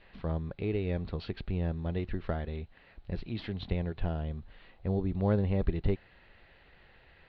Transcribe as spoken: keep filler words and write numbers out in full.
from eight A M till six P M Monday through Friday. That's Eastern Standard Time, and we'll be more than happy to take